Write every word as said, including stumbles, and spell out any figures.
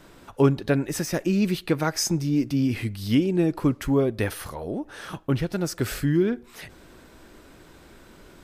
Und dann ist es ja ewig gewachsen, die, die Hygienekultur der Frau. Und ich habe dann das Gefühl,